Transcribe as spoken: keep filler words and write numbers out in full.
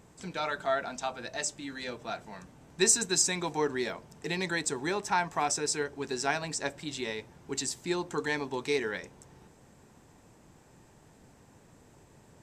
Custom daughter card on top of the S B Rio platform. This is the single board Rio. It integrates a real-time processor with a Xilinx F P G A, which is field programmable gate array.